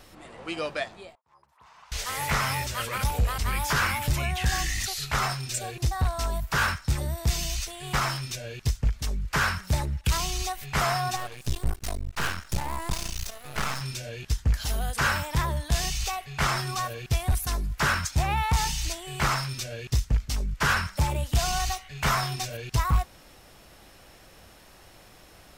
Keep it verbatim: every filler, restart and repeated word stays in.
We go back. Yeah.